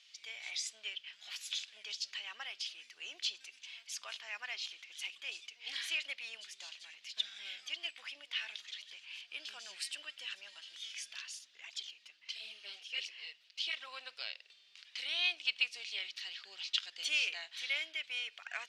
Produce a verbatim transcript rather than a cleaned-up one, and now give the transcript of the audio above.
Тэ арьсан дээр хувцаслалтан дээр чинь та ямар ажил хийдэг вэ? Эмч хийдэг. Эсвэл та ямар ажил хийдэг? Цагдаа хийдэг. Сэрнэ би ийм үстэй олмоор гэдэг чинь. Тэр нэр бүх юмыг тааруулах хэрэгтэй. Энэ л гоо өсчөнгүүдийн хамгийн гол нь хийх ёстой ажил хийдэг. Тийм байна. Тэгэхээр тэгэхээр нөгөө нэг тренд гэдэг зүйл яригдахаар их өөр болчих гээд байна л да. Тийм. Трендээ би